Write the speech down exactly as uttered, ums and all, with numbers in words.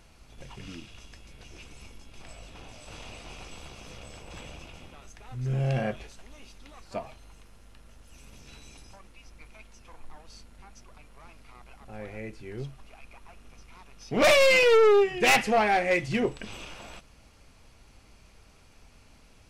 Map. So. I hate you. Whee! That's why I hate you!